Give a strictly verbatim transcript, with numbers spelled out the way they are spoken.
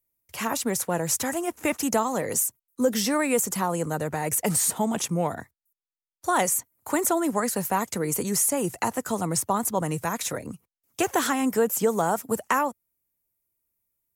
Cashmere sweater starting at fifty dollars. Luxurious Italian leather bags, and so much more. Plus, Quince only works with factories that use safe, ethical, and responsible manufacturing. Get the high-end goods you'll love without